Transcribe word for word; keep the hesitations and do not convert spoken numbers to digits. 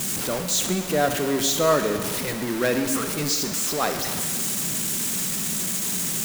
Don't speak after we've started and be ready for instant flight.